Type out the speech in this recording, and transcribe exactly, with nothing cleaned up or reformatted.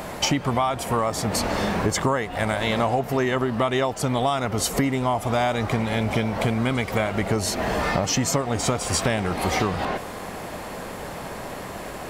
she provides for us, it's it's great, and uh, you know, hopefully everybody else in the lineup is feeding off of that and can and can can mimic that, because uh, she certainly sets the standard for sure.